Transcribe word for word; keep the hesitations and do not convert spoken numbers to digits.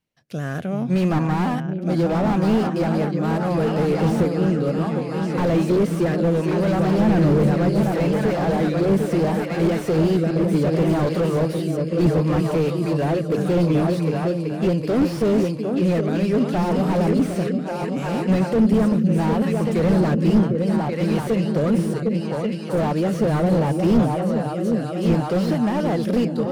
Claro. Mi mamá claro, me llevaba a mí y a mi hermano, el, el segundo, ¿no? A la iglesia, los domingos de la mañana nos dejaba allí frente a la iglesia. Ella se iba porque ya tenía otros dos hijos más que cuidar, pequeños. Y entonces mi hermano y yo entrábamos a la misa. No entendíamos nada porque era en latín. En ese entonces todavía se daba en latín. Y entonces nada, el rito.